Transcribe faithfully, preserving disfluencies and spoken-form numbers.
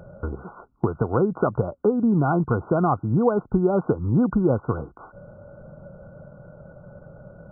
with the rates up to eighty-nine percent off U S P S and U P S rates.